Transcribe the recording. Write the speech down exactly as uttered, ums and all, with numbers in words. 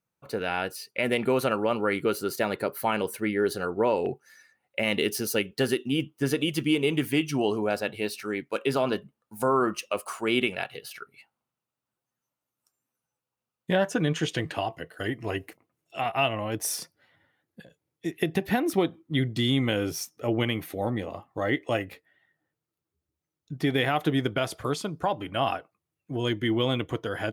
to that, and then goes on a run where he goes to the Stanley Cup final three years in a row. And it's just like, does it need, does it need to be an individual who has that history, but is on the verge of creating that history? Yeah, that's an interesting topic, right? Like, I, I don't know. It's, it, it depends what you deem as a winning formula, right? Like, do they have to be the best person? Probably not. Will they be willing to put their head